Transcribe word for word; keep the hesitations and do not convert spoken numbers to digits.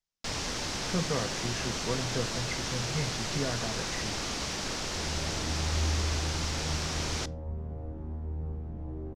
特赫尔区是柏林的分区中面积第二大的区。